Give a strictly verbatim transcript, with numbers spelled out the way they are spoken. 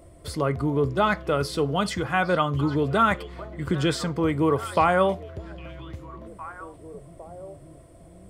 like Google Doc does. So once you have it on Google Doc, you could just simply go to File,